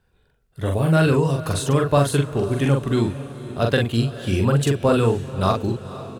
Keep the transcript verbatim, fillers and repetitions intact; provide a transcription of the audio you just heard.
రవాణాలో ఆ customer parcel పోగొట్టినప్పుడు అతనికి ఏమని చెప్పాలో నాకు